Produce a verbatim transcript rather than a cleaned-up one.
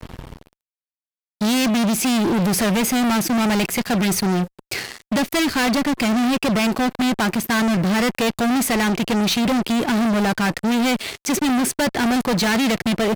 ये BBC Urdu service है। मासूमा मलिक से खबरें सुनिए। दफ्तर खारजा का कहना है कि बैंकॉक में पाकिस्तान और भारत के कौमी सलामती के मुशीरों की अहम मुलाकात हुई है, जिसमें मुस्बत अमल को जारी रखने पर